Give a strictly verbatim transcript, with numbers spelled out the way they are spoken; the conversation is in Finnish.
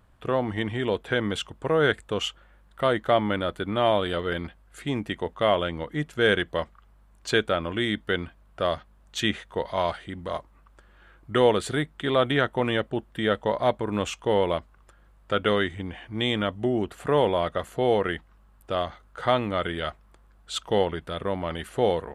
Tromhin hilot hemmesko projektos, kai kammenate naaljaven, fintiko kaalengo itveripa, zetano liipen, ta tsihko ahiba. Doles rikkila diakonia puttiako apurnoskoola, ta doihin niina buut frolaaka foori, ta kangaria, skoolita romani foru.